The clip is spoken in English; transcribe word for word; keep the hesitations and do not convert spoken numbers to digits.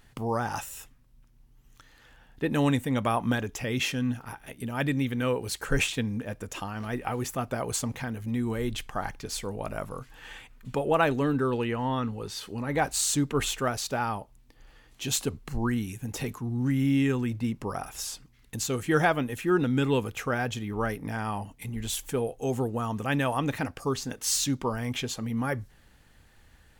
breath. Didn't know anything about meditation. I, you know, I didn't even know it was Christian at the time. I, I always thought that was some kind of new age practice or whatever. But what I learned early on was when I got super stressed out, just to breathe and take really deep breaths. And so if you're having, if you're in the middle of a tragedy right now and you just feel overwhelmed, and I know I'm the kind of person that's super anxious. I mean, my,